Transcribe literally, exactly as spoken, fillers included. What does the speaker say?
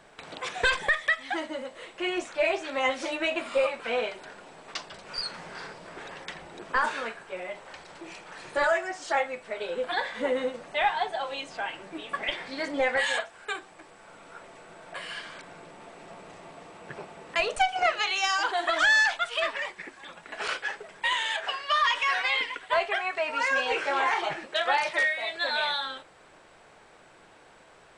Cause he scares you, man. So you make a scary face. Allison looks scared. Sarah like looks trying to be pretty. Sarah is always trying to be pretty. She just never gets. Are you taking a video? Wait, come here, baby Schmeek. The return of...